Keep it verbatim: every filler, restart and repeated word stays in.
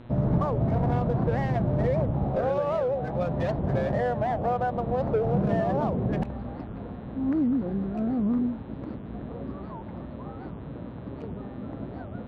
Oh, coming out the sand, dude. Oh, it was yesterday. Air man rolled down the window. What the hell?